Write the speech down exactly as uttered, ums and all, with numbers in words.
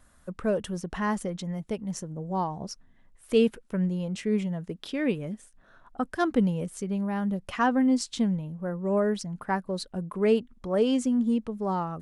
approach was a passage in the thickness of the walls, safe from the intrusion of the curious. A company is sitting round a cavernous chimney where roars and crackles a great blazing heap of logs.